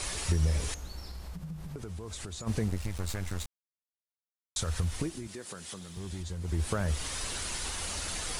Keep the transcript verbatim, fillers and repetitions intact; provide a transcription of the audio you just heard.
remain. The books for something to keep us interested are completely different from the movies, and to be frank,